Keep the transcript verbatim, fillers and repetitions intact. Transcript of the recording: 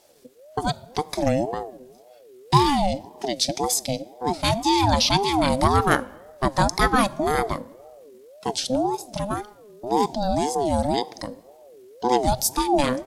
Вот покрыло. «Эй!» — кричит Ласкин. «Выходи, лошадиная голова! Потолковать надо!» Качнулась трава, выплыла из нее рыбка. Плывет стомя.